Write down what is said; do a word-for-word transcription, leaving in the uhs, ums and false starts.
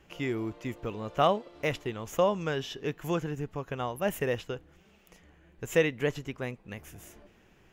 que eu tive pelo Natal, esta e não só, mas a que vou trazer para o canal vai ser esta, a série Ratchet and Clank Nexus.